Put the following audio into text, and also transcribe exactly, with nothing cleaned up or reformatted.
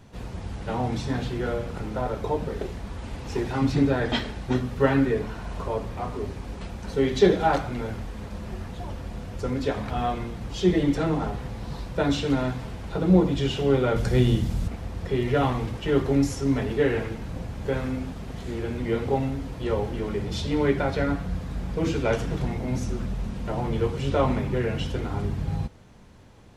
然后我们现在是一个很大的 corporate， 所以他们现在 rebranded called Upgrade。所以这个 app 呢，怎么讲？嗯，是一个 internal app， 但是呢，它的目的就是为了可以可以让这个公司每一个人跟你的员工有有联系，因为大家都是来自不同的公司，然后你都不知道每个人是在哪里。